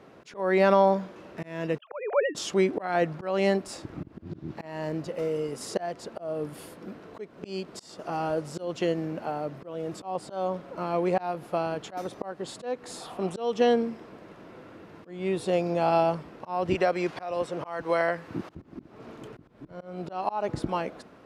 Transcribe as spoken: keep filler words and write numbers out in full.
Oriental and a Sweet Ride Brilliant and a set of Quick Beat uh, Zildjian uh, Brilliants also. Uh, we have uh, Travis Barker sticks from Zildjian. We're using uh, all D W pedals and hardware, and uh, Audix mics.